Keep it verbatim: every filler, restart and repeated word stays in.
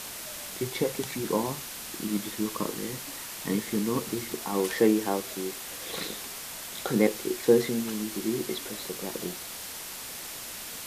To check if you are, you just look up there, and if you're not, this I will show you how to connect it. First thing you need to do is press the black button.